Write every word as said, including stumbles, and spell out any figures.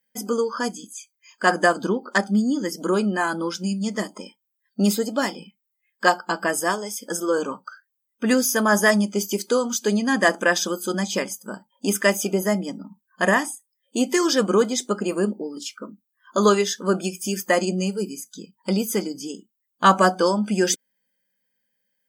было уходить, когда вдруг отменилась бронь на нужные мне даты. Не судьба ли? Как оказалось, злой рок. Плюс самозанятости в том, что не надо отпрашиваться у начальства, искать себе замену. Раз, и ты уже бродишь по кривым улочкам, ловишь в объектив старинные вывески, лица людей, а потом пьешь